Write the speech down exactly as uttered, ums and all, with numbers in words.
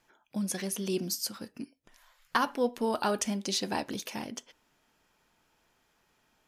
unseres Lebens zu rücken. Apropos authentische Weiblichkeit.